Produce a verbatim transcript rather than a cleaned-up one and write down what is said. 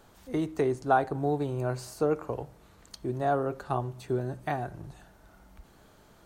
It is like moving in a circle. You never come to an end.